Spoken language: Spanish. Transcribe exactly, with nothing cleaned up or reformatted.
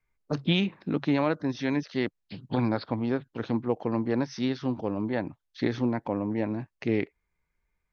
Aquí lo que llama la atención es que, bueno, las comidas, por ejemplo, colombianas, sí es un colombiano, sí es una colombiana que